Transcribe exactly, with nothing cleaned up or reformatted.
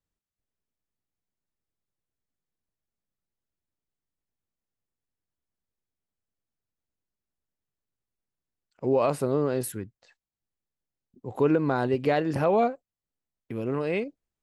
هو اصلا لونه اسود، وكل ما يجي عليه الهوا يبقى لونه ايه؟